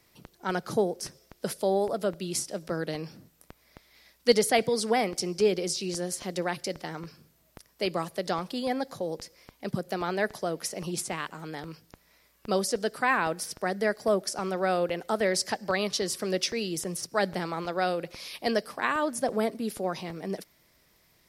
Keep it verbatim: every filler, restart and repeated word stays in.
on a colt, the foal of a beast of burden. The disciples went and did as Jesus had directed them. They brought the donkey and the colt and put them on their cloaks, and he sat on them. Most of the crowd spread their cloaks on the road, and others cut branches from the trees and spread them on the road. And the crowds that went before him and the